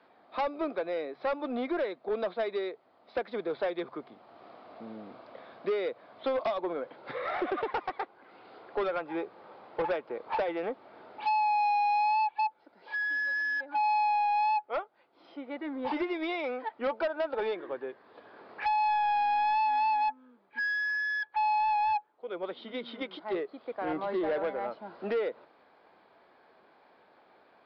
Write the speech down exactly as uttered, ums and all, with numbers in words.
半分かね、さんぶんのにぐらいこんな塞いで、下口で塞いでる空気。うん、で、その、あ、ごめんごめん。こんな感じで押さえて、塞いでね。ヒゲで見えん。ヒゲで見えん。横からなんとか見えんか、こうやって。今度またヒゲ、ヒゲ切って、はい、切ってからもう一回お願いします。で、